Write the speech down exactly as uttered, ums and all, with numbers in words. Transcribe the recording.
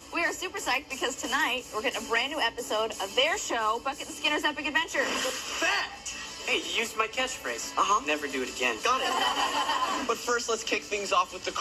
We are super psyched because tonight we're getting a brand new episode of their show, Bucket and Skinner's Epic Adventure. Fact! Hey, you used my catchphrase. Uh-huh. Never do it again. Got it. But first, let's kick things off with the